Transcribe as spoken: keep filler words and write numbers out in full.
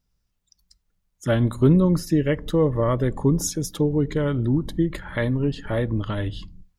Sein Gründungsdirektor war der Kunsthistoriker Ludwig Heinrich Heidenreich.